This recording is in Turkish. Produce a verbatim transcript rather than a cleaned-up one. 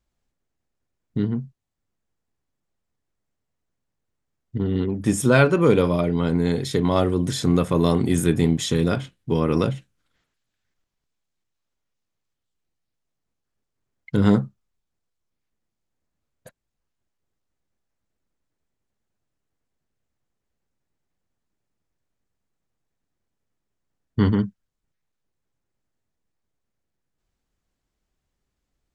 Hı hı. Hmm, dizilerde böyle var mı hani şey Marvel dışında falan izlediğim bir şeyler bu aralar? Aha. Hı hı.